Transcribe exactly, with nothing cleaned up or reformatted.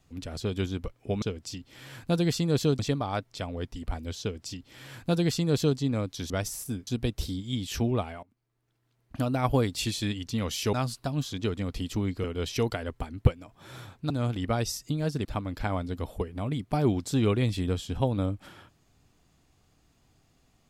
我们假设就是我们设计，那这个新的设计先把它讲为底盘的设计。那这个新的设计呢，只是礼拜四是被提议出来哦。那大会其实已经有修，当时当时就已经有提出一个的修改的版本哦。那呢，礼拜四应该是他们开完这个会，然后礼拜五自由练习的时候呢，